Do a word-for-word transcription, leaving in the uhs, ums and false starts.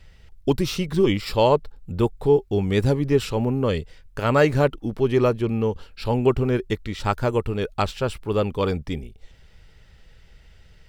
অতি শীঘ্রই সৎ, দক্ষ ও মেধাবীদের সমন্বয়ে কানাইঘাট উপজেলার জন্য সংগঠনের একটি শাখা গঠনের আশ্বাস প্রদান করেন তিনি